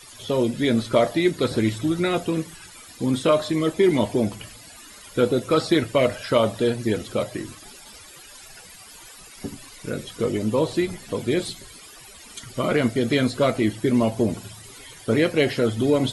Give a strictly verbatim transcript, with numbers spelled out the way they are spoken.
savu dienas kārtību, kas ir izsludināta, un, un sāksim ar pirmo punktu. Tātad, kas ir par šādu te dienas kārtību? Redzu, ka vienbalsīgi. Paldies. Pārējām pie dienas kārtības pirmā punkta. Par iepriekšējās domas